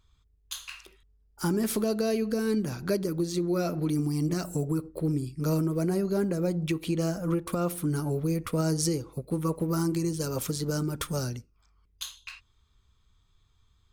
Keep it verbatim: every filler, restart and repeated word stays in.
Ameefuga ga Uganda gajaguzibwa buli mwenda ogw'ekkumi nga wano bannayuganda bajjukira lwe twafuna obwetwaze okuva ku Bangereza abafuzi b'amatwale.